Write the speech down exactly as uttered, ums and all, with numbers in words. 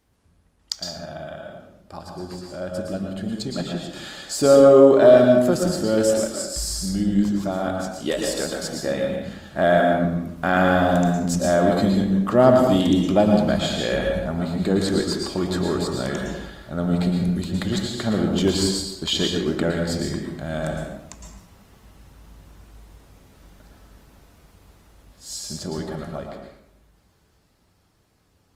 uh, particles uh, to blend between the two meshes. So um, first things first, let's smooth that. Yes, don't ask again. Um, and uh, we can grab the blend mesh here, and we can go to its polytorus node, and then we can we can just kind of adjust the shape that we're going to. Uh, until we kind of like